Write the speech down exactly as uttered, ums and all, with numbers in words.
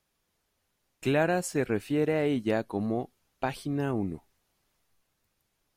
Clara se refiere a ella como "Página uno".